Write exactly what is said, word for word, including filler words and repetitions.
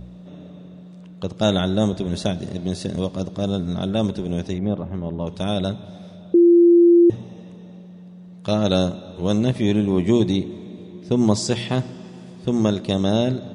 قد قال العلامة ابن سعد ابن س... وقد قال العلامة ابن عثيمين رحمه الله تعالى قال: والنفي للوجود ثم الصحة ثم الكمال